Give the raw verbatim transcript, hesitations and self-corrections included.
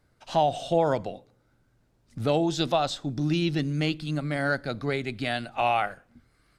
How horrible those of us who believe in making America great again are.